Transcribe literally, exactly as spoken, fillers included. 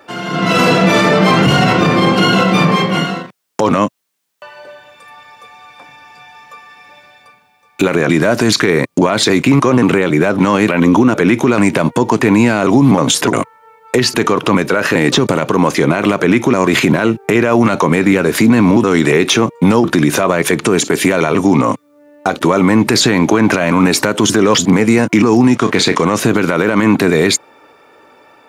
¿O no? La realidad es que, Huasei King Kong en realidad no era ninguna película ni tampoco tenía algún monstruo. Este cortometraje hecho para promocionar la película original, era una comedia de cine mudo y de hecho, no utilizaba efecto especial alguno. Actualmente se encuentra en un estatus de Lost Media y lo único que se conoce verdaderamente de este